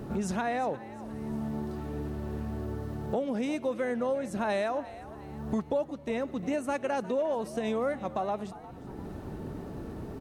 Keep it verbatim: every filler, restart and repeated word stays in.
Israel. Omri governou Israel por pouco tempo, desagradou ao Senhor, a palavra de